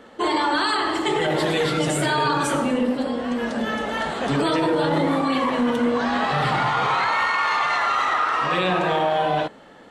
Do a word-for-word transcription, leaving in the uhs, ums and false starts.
Congratulations. Nagsama ako sa beautiful. Gwapo-gwapo mo yan. Ayan,